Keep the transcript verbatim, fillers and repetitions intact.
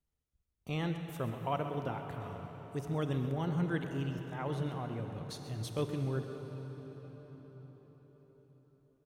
And from Audible dot com, with more than one hundred eighty thousand audiobooks and spoken word